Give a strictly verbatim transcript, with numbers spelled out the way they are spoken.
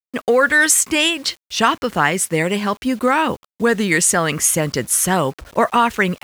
order stage? Shopify's there to help you grow. Whether you're selling scented soap or offering